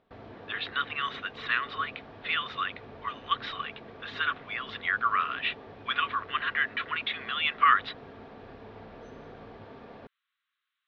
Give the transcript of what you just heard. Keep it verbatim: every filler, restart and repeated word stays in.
There's nothing else that sounds like, feels like, or looks like the set of wheels in your garage, with over one hundred twenty-two million parts.